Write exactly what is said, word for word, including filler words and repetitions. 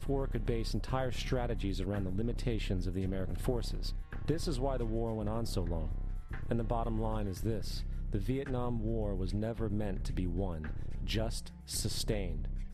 war could base entire strategies around the limitations of the American forces. This is why the war went on so long. And the bottom line is this: the Vietnam War was never meant to be won, just sustained.